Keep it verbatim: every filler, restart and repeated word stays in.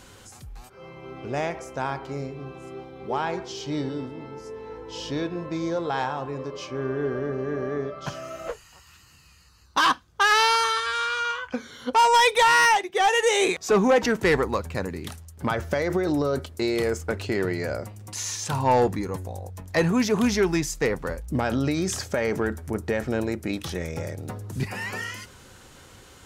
Black stockings, white shoes shouldn't be allowed in the church. Oh my God, Kennedy! So who had your favorite look, Kennedy? My favorite look is A'keria. So beautiful. And who's your, who's your least favorite? My least favorite would definitely be Jan.